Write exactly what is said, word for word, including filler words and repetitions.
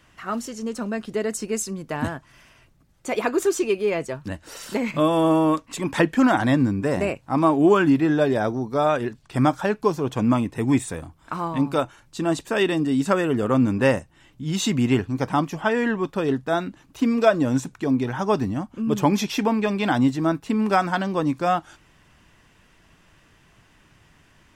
다음 시즌이 정말 기다려지겠습니다. 자, 야구 소식 얘기해야죠. 네. 네. 어, 지금 발표는 안 했는데 네. 아마 오월 일일 날 야구가 개막할 것으로 전망이 되고 있어요. 어. 그러니까 지난 십사일에 이제 이사회를 열었는데 이십일일, 그러니까 다음 주 화요일부터 일단 팀 간 연습 경기를 하거든요. 음. 뭐 정식 시범 경기는 아니지만 팀 간 하는 거니까